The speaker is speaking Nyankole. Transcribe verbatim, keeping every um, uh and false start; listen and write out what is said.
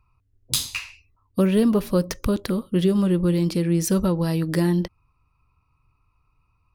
Orurembo Fort Portal ruri omu ruburengyerwa izooba bwa Uganda.